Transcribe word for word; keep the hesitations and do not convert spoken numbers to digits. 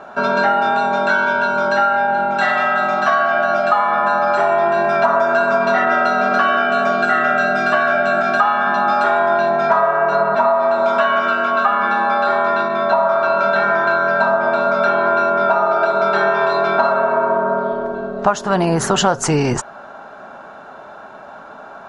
Poštovani slušalci,